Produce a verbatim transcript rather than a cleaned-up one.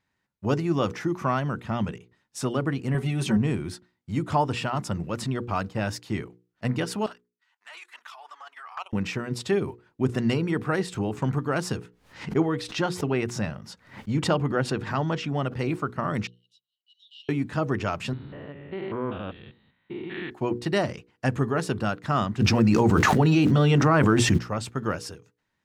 Whether you love true crime or comedy, celebrity interviews or news, you call the shots on what's in your podcast queue. And guess what? Now you can call them on your auto insurance too with the Name Your Price tool from Progressive. It works just the way it sounds. You tell Progressive how much you want to pay for car insurance, show you coverage options. Quote today at progressive dot com to join the over twenty-eight million drivers who trust Progressive.